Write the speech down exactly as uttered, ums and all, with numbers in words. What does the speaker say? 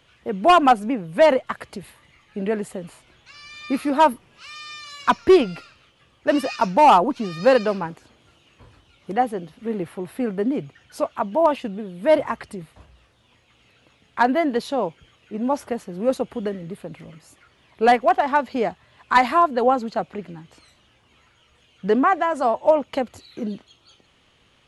A boar must be very active in real sense. If you have a pig, let me say a boar, which is very dormant, he doesn't really fulfill the need. So a boar should be very active. And then the show, in most cases, we also put them in different rooms. Like what I have here, I have the ones which are pregnant. The mothers are all kept in